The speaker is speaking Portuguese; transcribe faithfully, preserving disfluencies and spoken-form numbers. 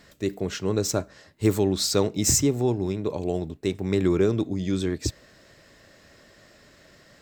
e continuando essa revolução e se evoluindo ao longo do tempo, melhorando o user experience.